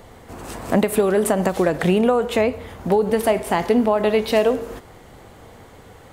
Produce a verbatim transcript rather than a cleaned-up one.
అంటే ఫ్లోరల్స్ అంతా కూడా గ్రీన్లో వచ్చాయి. Both the side satin border ఇచ్చారు.